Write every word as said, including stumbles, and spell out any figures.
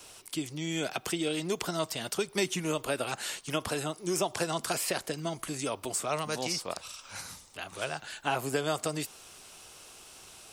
qui est venu a priori nous présenter un truc, mais qui nous en présentera, qui nous, présente, nous en présentera certainement plusieurs. Bonsoir Jean-Baptiste. Bonsoir. Ben voilà. Ah, vous avez entendu